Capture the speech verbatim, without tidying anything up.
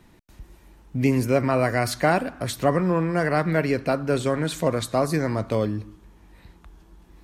Dins de Madagascar es troben una gran varietat de zones forestals i de matoll.